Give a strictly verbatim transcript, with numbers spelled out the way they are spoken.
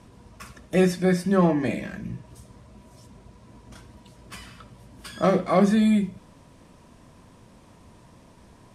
It's the snowman. I'll, I'll see